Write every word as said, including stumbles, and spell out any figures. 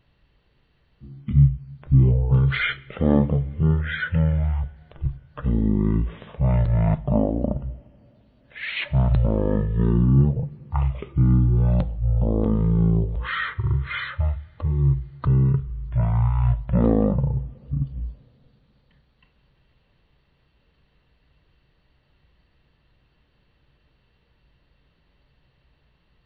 Más tarde se diputado federal, senador y gobernador sustituto de Hidalgo.